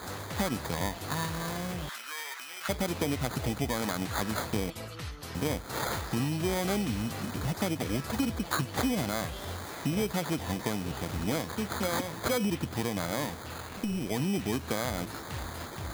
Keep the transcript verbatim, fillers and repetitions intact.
팔이죠. 아. 해파리 때문에 다시 공포감을 많이 가지시게 되는데, 문제는 해파리가 어떻게 이렇게 급히하나, 이게 사실 관건이거든요. 그렇죠. 갑자기 이렇게 돌아나요. 이 원인이 뭘까?